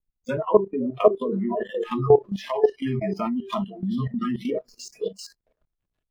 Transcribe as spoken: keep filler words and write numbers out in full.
Seine Ausbildung absolvierte er in Hamburg in Schauspiel, Gesang, Pantomime und Regieassistenz.